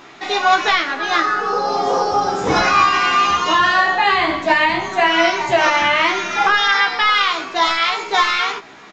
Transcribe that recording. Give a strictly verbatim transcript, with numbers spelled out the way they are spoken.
电风扇好不要？花瓣转转转。